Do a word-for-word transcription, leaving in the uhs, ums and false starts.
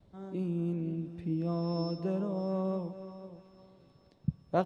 این پیاده را